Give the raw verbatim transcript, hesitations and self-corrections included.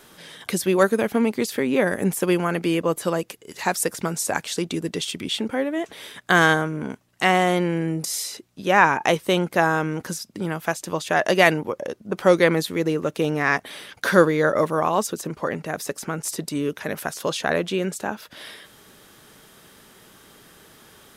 because we work with our filmmakers for a year. And so we want to be able to like have six months to actually do the distribution part of it. Um, and yeah, I think because, um, you know, festival strat, again, the program is really looking at career overall. So it's important to have six months to do kind of festival strategy and stuff.